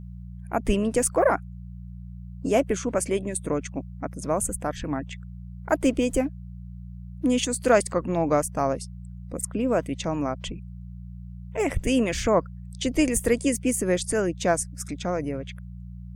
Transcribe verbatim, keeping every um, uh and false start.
«А ты, Митя, скоро?» «Я пишу последнюю строчку», — отозвался старший мальчик. «А ты, Петя?» «Мне еще страсть как много осталось», — тоскливо отвечал младший. «Эх ты, Мешок, четыре строки списываешь целый час», — вскричала девочка.